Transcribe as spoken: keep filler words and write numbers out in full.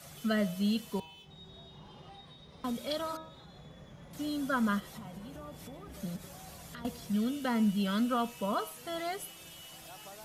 وزیر گفت قلعه را و مهتری را بردیم، اکنون بندیان را باز فرست